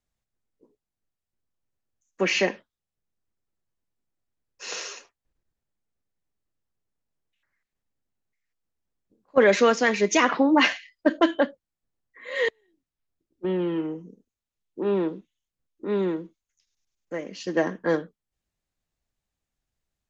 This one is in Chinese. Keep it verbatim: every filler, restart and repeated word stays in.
不是。或者说算是架空吧。嗯嗯嗯，对，是的，嗯。